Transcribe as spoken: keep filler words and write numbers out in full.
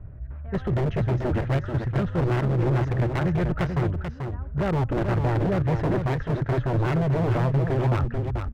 Estudantes veem seu reflexo se transformar no uma secretária de educação. Garoto aguardaria ver seu reflexo se transformar no um jovem candidato.